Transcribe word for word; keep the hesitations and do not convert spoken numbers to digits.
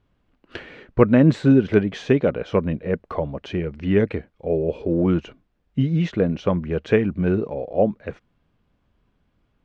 På den anden side er det slet ikke sikkert, at sådan en app kommer til at virke overhovedet. I Island, som vi har talt med og om, er